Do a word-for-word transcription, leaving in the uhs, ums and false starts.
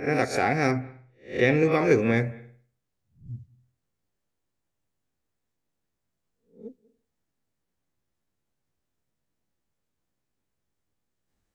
Nó đặc sản ha. Chén nước mắm được không em?